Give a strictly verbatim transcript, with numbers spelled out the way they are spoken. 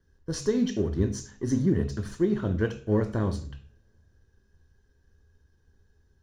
The stage audience is a unit of three hundred or a thousand.